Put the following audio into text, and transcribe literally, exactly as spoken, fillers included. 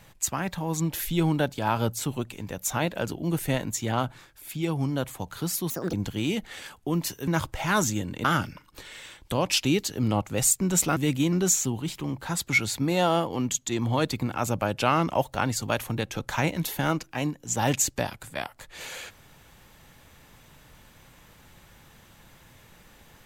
zweitausendvierhundert Jahre zurück in der Zeit, also ungefähr ins Jahr vierhundert vor Christus, den Dreh, und nach Persien, in Iran. Dort steht im Nordwesten des Landes, wir gehen das so Richtung Kaspisches Meer und dem heutigen Aserbaidschan, auch gar nicht so weit von der Türkei entfernt, ein Salzbergwerk.